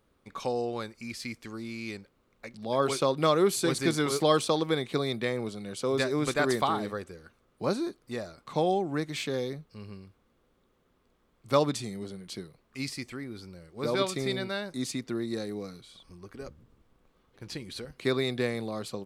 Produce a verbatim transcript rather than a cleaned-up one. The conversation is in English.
Cole and E C three and like, Lars Sullivan. No, there was six because it, it was Lars Sullivan and Killian Dane was in there. So it was, that, it was but three that's five three. Right there. Was it? Yeah. Cole, Ricochet, mm-hmm. Velveteen was in it too. E C three was in there. Was Velveteen, Velveteen in that? E C three, yeah, he was. Look it up. Continue, sir. Killian Dane, Lars Sullivan.